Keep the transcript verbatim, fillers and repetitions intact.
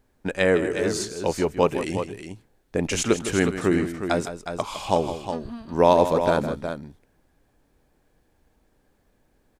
areas of your body, then just look to improve as a whole rather than